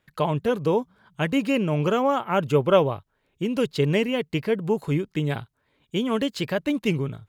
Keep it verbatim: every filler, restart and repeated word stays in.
Counter ᱫᱚ ᱟᱹᱰᱤᱜᱮ ᱱᱳᱝᱨᱟᱣᱟ ᱟᱨ ᱡᱚᱵᱨᱟᱣᱟ ᱾ ᱤᱧ ᱫᱚ ᱪᱮᱱᱱᱟᱭ ᱨᱮᱭᱟᱜ ᱴᱤᱠᱤᱴ ᱵᱩᱠ ᱦᱩᱭᱩᱜ ᱛᱤᱧᱟᱹ, ᱤᱧ ᱚᱸᱰᱮ ᱪᱤᱠᱟᱹᱛᱤᱧ ᱛᱤᱸᱜᱩᱱᱟ ?